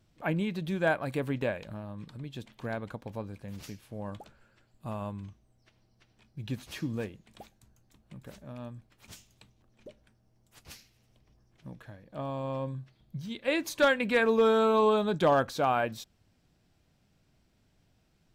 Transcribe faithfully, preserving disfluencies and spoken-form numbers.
I need to do that like every day. Um, let me just grab a couple of other things before um, it gets too late. Okay. Um, okay. Um, yeah, it's starting to get a little on the dark side.